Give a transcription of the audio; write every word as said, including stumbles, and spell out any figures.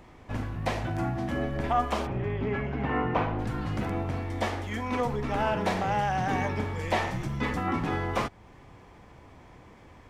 You know we gotta find a way.